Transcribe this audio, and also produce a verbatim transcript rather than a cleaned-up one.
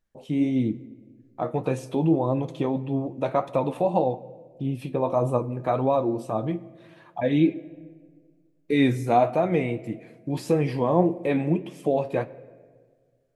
que acontece todo ano, que é o do, da capital do forró, que fica localizado em Caruaru, sabe? Aí, exatamente, o São João é muito forte.